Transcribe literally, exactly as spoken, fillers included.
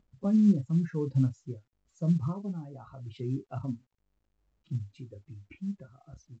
उपन्यासंशोधनस्य सम्भावनायाः विषये अहं किञ्चिदपि भीतः अस्मि।